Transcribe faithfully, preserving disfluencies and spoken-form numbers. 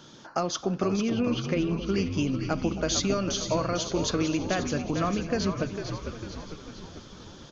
Els compromisos que impliquin aportacions o responsabilitats econòmiques i